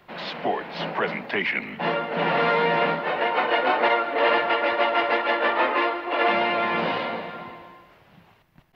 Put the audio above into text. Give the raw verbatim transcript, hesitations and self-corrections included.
Sports presentation.